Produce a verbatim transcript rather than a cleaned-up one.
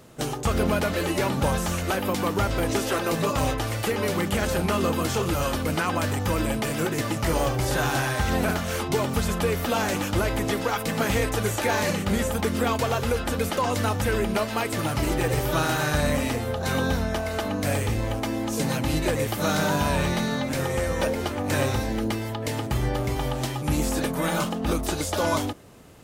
Talking about a million bucks, life of a rapper just tryna blow up. Came in with cash and all of us show love, but now why they call and they know they become shy. Bro, push and stay fly, like a giraffe, keep my head to the sky. Knees to the ground while I look to the stars, now tearing up mics when I mean that they fine. Hey, so I mean that they fine. Hey, hey. Knees to the ground, look to the stars.